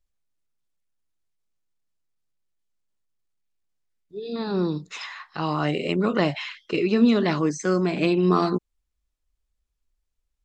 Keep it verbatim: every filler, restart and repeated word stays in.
Ừm, Rồi em rất là kiểu giống như là hồi xưa mà em ờ,